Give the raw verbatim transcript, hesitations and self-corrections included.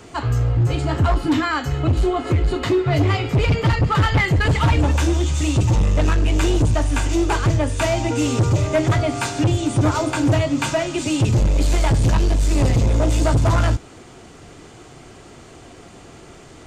Ich nach außen hart und stur viel zu kübeln. Hey, vielen Dank für alles, durch euch was übrig blieb. Wenn man genießt, dass es überall dasselbe gibt. Denn alles fließt nur aus demselben Quellgebiet. Ich will das Fremde fühlen und überfordert